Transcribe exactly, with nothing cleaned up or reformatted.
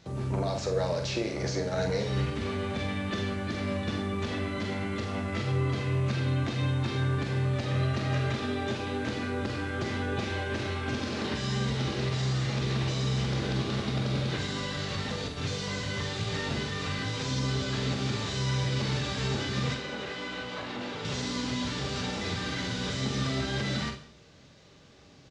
mozzarella cheese, you know what I mean?